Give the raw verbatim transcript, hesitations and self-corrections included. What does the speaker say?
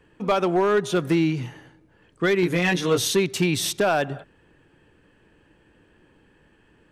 By the words of the great evangelist C T Studd,